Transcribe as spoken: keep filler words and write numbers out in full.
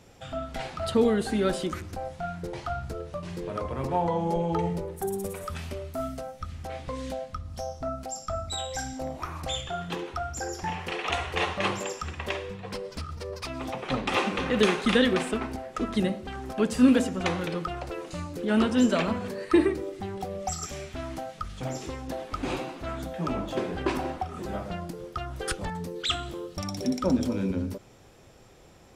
저울 수여식. 빠라빠라봉. 애들 왜 기다리고 있어? 웃기네. 뭐 주는가 싶어서 오늘도 연어 주는 줄 아나? 수평을 맞춰야 돼. 얘들아. 일단 내 손에는